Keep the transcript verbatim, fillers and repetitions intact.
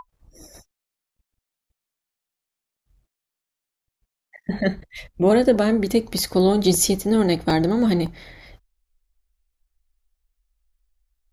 Bu arada ben bir tek psikoloğun cinsiyetine örnek verdim ama hani